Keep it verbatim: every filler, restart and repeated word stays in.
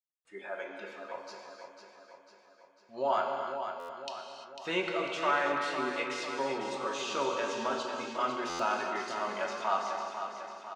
If you're having difficulty. One, think of trying to expose or show as much of the underside of your tongue as possible.